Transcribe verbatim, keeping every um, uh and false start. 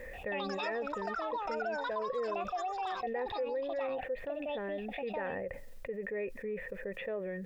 During the absence, the queen fell ill, and after lingering for some time, she died, to the great grief of her children.